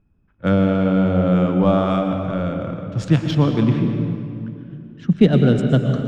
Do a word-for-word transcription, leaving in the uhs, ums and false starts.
آآ وتصليح الشوائب اللي فيه. شو في أبرز طبق